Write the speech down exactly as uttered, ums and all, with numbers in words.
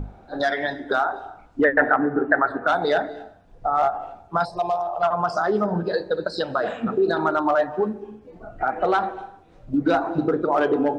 penyaringan juga ya yang kami berikan masukan ya. Uh, mas nama, nama Mas Ahy memang memiliki elektabilitas yang baik, tapi nama-nama lain pun uh, telah juga diberikan oleh Demokrat.